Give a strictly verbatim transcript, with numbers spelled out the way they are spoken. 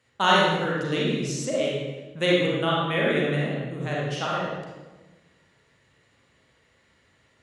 I have heard ladies say they would not marry a man who had a child.